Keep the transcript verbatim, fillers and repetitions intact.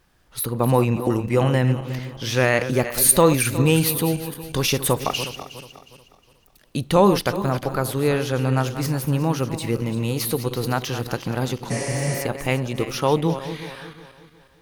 To jest to chyba moim ulubionym, że jak stoisz w miejscu, to się cofasz. I to już tak nam pokazuje, że no nasz biznes nie może być w jednym miejscu, bo to znaczy, że w takim razie konkurencja pędzi do przodu,